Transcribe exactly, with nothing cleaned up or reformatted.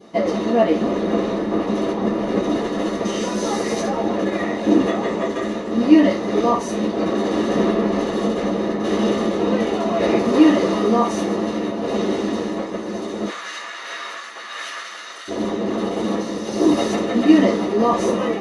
Attention ready. Unit lost. Unit lost. Unit lost.